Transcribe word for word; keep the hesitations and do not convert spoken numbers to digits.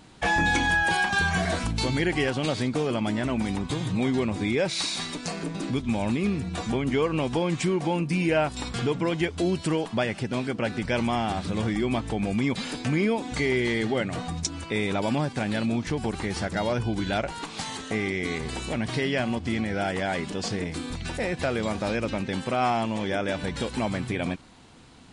Pues mire que ya son las cinco de la mañana, un minuto. Muy buenos días. Good morning. Buongiorno, bonjour, bon día. Dobroje, utro. Vaya, es que tengo que practicar más los idiomas como mío. Mío que, bueno, eh, la vamos a extrañar mucho porque se acaba de jubilar. Eh, bueno, es que ella no tiene edad ya, entonces esta levantadera tan temprano ya le afectó. No, mentira, mentira.